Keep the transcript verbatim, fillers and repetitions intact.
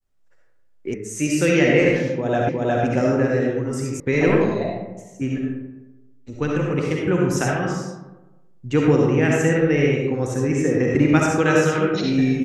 Eh, sí soy alérgico a la, a la picadura de algunos insectos, pero si encuentro, por ejemplo, gusanos, yo podría hacer de, como se dice, de tripas corazón y